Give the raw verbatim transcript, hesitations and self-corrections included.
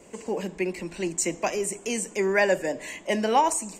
report had been completed, but it is irrelevant. In the last